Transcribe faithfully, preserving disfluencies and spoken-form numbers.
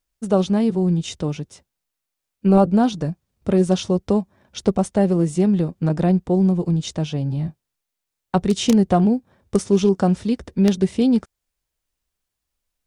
должна его уничтожить. Но однажды произошло то, что поставило Землю на грань полного уничтожения. А причиной тому послужил конфликт между Фениксом